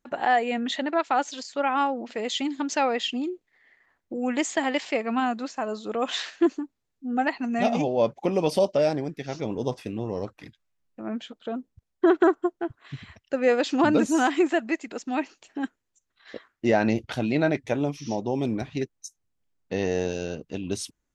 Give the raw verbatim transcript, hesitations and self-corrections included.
بقى يعني مش هنبقى في عصر السرعة وفي عشرين خمسة وعشرين، ولسه هلف يا جماعة ادوس على الزرار. امال احنا لا، بنعمل ايه؟ هو بكل بساطة يعني وانت خارجة من الأوضة في النور وراك يعني. تمام، شكرا. طب يا باشمهندس، انا بس عايزة البيت يبقى سمارت. يعني خلينا نتكلم في الموضوع من ناحية آه السمارت